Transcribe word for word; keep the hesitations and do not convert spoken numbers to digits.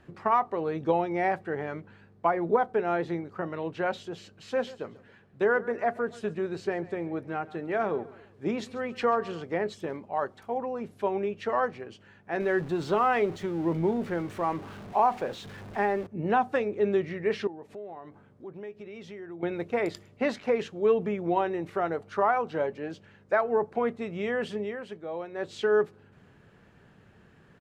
properly going after him by weaponizing the criminal justice system. There have been efforts to do the same thing with Netanyahu. These three charges against him are totally phony charges, and they're designed to remove him from office. And nothing in the judicial reform would make it easier to win the case. His case will be won in front of trial judges that were appointed years and years ago and that serve